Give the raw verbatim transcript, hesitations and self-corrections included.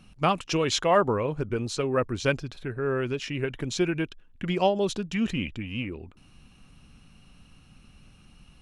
Mountjoy Scarborough had been so represented to her that she had considered it to be almost a duty to yield.